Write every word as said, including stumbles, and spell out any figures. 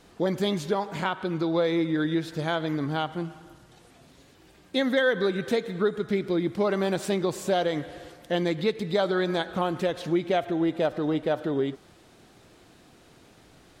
when things don't happen the way you're used to having them happen? Invariably, you take a group of people, you put them in a single setting, and they get together in that context week after week after week after week.